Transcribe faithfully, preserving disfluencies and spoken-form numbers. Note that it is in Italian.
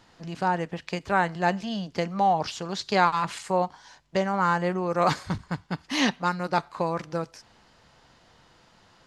di fare, perché tra la lite, il morso, lo schiaffo, bene o male loro vanno d'accordo.